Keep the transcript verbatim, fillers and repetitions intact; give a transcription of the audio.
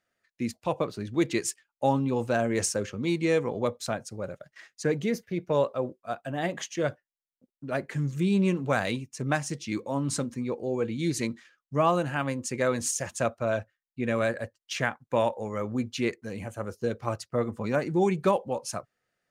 these pop-ups or these widgets on your various social media or websites or whatever. So it gives people a, a, an extra like convenient way to message you on something you're already using, rather than having to go and set up a, you know, a, a chat bot or a widget that you have to have a third party program for. You know, you've already got WhatsApp.